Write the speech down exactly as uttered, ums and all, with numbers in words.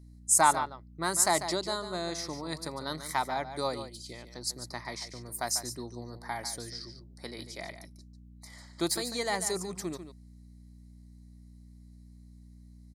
سلام، من سجادم و شما احتمالاً خبر دارید که قسمت هشتم فصل دوم پرساژ رو پلی کردید. لطفاً یه لحظه روتون